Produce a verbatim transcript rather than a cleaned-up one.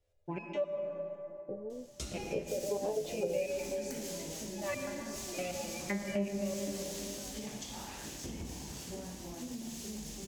Burrito.